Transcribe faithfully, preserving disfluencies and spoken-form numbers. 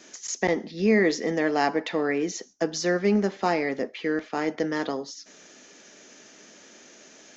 spent years in their laboratories observing the fire that purified the metals.